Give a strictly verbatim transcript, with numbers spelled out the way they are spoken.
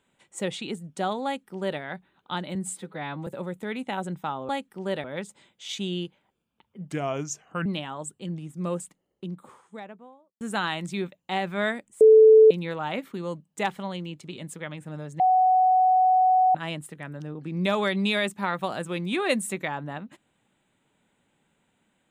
So she is dull like glitter on Instagram with over thirty thousand followers. Like glitters, she does her nails in these most incredible designs you've ever seen in your life. We will definitely need to be Instagramming some of those nails. I Instagram them. They will be nowhere near as powerful as when you Instagram them.